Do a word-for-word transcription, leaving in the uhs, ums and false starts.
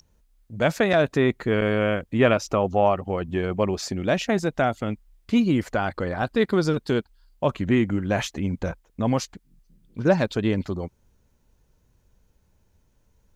Befejelték, jelezte a VAR, hogy valószínű leshelyzet áll fönn, kihívták a játékvezetőt, aki végül lest intett. Na most lehet, hogy én tudom.